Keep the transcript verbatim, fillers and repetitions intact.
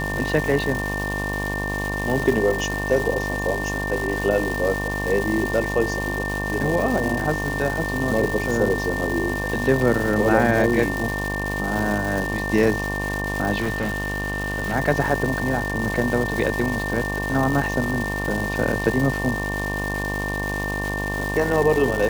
انت شايف ليش هنا؟ ممكن يبقى مش محتاجه اصلا، فهو مش محتاج يخلق له دوافع، هي دي ده الفيصل ده. هو اه يعني حاسس ده حاسس ان هو مربط الفرس زي ما بيقولوا. الليفر معاه جاكبو، معاه لويس دياز، معاه جوتا، معاه كذا حد ممكن يلعب في المكان دوت وبيقدموا مستويات نوعا ما احسن منه، ف... ف... فدي مفهومه. يعني هو برضه ما